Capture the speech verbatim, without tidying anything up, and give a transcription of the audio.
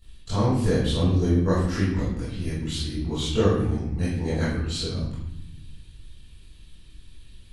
Tom Phipps, under the rough treatment that he had received, was stirring and making an effort to sit up.